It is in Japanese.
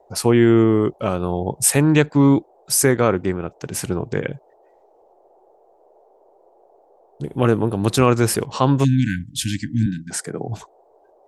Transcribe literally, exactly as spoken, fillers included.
そういう、あの、戦略性があるゲームだったりするので、まあ、でもなんかもちろんあれですよ。半分ぐらい正直運なんですけど、